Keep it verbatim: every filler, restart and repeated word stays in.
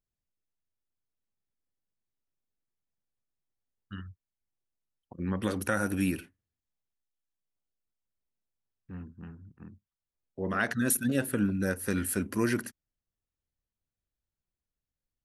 مم. المبلغ بتاعها كبير. مم. مم. مم. ومعاك ناس تانية في ال في ال في البروجكت؟